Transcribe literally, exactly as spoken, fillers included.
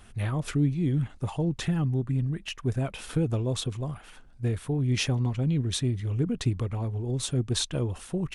Now through you the whole town will be enriched without further loss of life. Therefore you shall not only receive your liberty, but I will also bestow a fortune